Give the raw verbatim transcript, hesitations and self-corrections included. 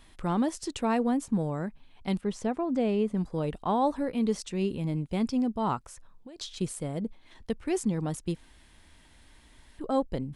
promised to try once more, and for several days employed all her industry in inventing a box, which, she said, the prisoner must be to open.